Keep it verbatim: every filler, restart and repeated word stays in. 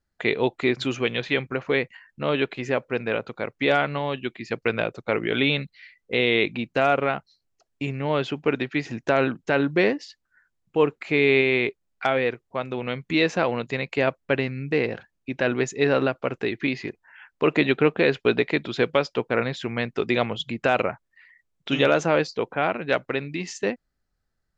que, o que su sueño siempre fue, no, yo quise aprender a tocar piano, yo quise aprender a tocar violín, eh, guitarra, y no, es súper difícil, tal, tal vez porque, a ver, cuando uno empieza, uno tiene que aprender, y tal vez esa es la parte difícil, porque yo creo que después de que tú sepas tocar un instrumento, digamos, guitarra, tú ya la sabes tocar, ya aprendiste,